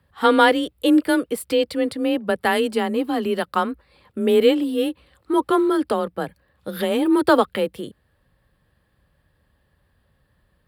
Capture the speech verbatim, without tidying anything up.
ہماری income statement میں بتائی جانے والی رقم میرے لیے مکمل طور پر غیر متوقع تھی۔